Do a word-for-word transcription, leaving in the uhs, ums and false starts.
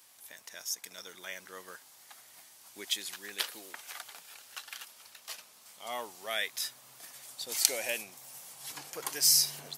Fantastic. Another Land Rover, which is really cool. Alright, so let's go ahead and put this,